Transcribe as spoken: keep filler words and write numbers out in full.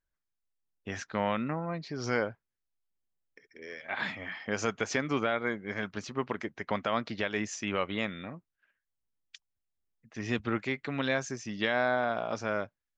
Y es como, no manches, o sea, eh, ay, o sea, te hacían dudar desde el principio porque te contaban que ya le iba bien, ¿no? Y te dice, pero qué, ¿cómo le haces si ya, o sea,